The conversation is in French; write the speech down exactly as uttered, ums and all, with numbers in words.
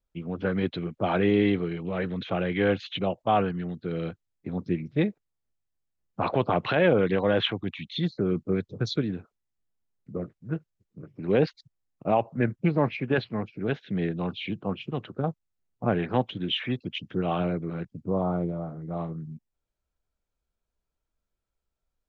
Ils vont jamais te parler, ils vont, voir, ils vont te faire la gueule. Si tu leur parles, mais ils vont te, ils vont t'éviter. Par contre, après, euh, les relations que tu tisses euh, peuvent être très solides. Dans le sud, dans le sud-ouest. Alors, même plus dans le sud-est que dans le sud-ouest, mais dans le sud, dans le sud, en tout cas. Ah, les gens, tout de suite, tu peux la, tu peux la, la- la-